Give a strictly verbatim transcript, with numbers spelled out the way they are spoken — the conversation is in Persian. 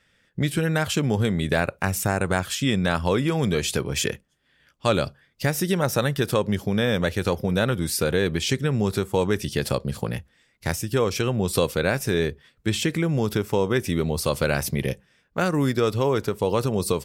میتونه نقش مهمی در اثر بخشی نهایی اون داشته باشه. حالا کسی که مثلا کتاب میخونه و کتاب خوندن رو دوست داره به شکل متفاوتی کتاب میخونه. کسی که عاشق مسافرته به شکل متفاوتی به مسافرت میره و رویدادها و اتفاقات مسافرت